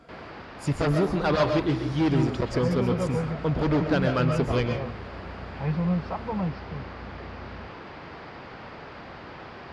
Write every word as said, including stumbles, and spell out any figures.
Sie versuchen aber auch wirklich jede Situation zu nutzen, um Produkte an den Mann zu bringen.